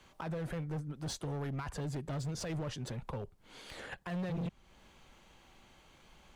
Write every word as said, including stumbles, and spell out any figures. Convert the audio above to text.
I don't think the, the story matters. It doesn't. Save Washington. Cool. And then